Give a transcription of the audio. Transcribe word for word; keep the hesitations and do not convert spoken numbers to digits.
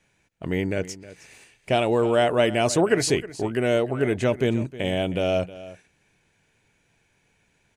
I mean, that's, I mean, that's kind of where we're at right now. So we're going to see. We're going to we're going to jump in and uh,